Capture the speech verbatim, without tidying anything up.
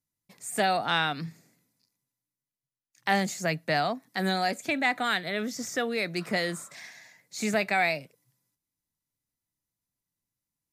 So, um, and then she's like, Bill? And then the lights came back on. And it was just so weird because she's like, all right,